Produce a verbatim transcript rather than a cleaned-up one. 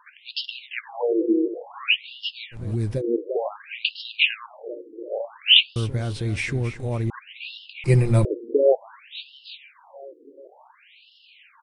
With serve as a short audio in and of